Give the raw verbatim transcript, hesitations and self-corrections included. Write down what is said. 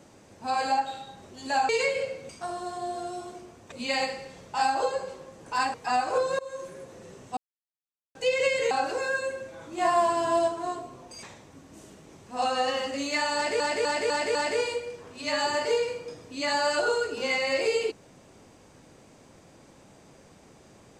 هلا لا آه يد أعود أعود تيري أعود يا هلا يا ري يا ري يا ري يا ري يا